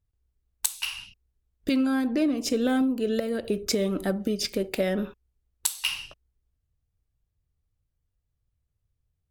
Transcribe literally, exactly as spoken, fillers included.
Pingo dini cilam gilego iteng abic keken.